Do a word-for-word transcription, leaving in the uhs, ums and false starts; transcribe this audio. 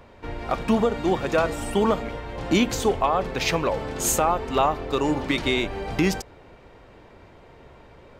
अक्टूबर दो हज़ार सोलह में एक सौ आठ दशमलव सात लाख करोड़ रुपए के डिजिटल